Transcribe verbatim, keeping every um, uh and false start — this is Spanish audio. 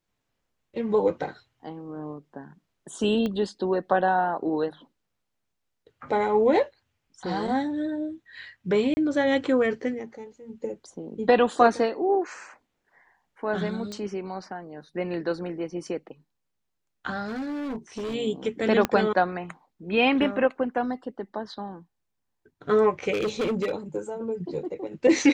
en Bogotá, En Bogotá. Sí, yo estuve para Uber. para Uber. Sí, Ah, ven, no sabía que Uber tenía call center. sí. Y Pero fue saca- hace, uff, fue hace Ah, muchísimos años, en el dos mil diecisiete. ah, ok. Sí. ¿Qué tal Pero el trabajo? cuéntame. Bien, bien, pero cuéntame qué te pasó. Ah, ok, yo, entonces hablo yo, te cuento.